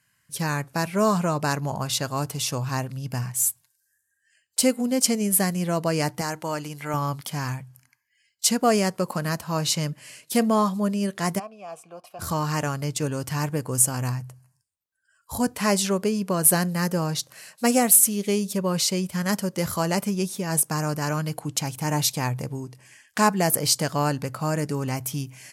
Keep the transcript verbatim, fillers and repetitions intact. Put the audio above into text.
کرد و راه را بر معاشقات شوهر می بست. چگونه چنین زنی را باید در بالین رام کرد؟ چه باید بکند هاشم که ماه منیر قدمی از لطف خواهرانه جلوتر بگذارد؟ خود تجربه‌ای با زن نداشت مگر صیغه‌ای که با شیطنت و دخالت یکی از برادران کوچکترش کرده بود قبل از اشتغال به کار دولتی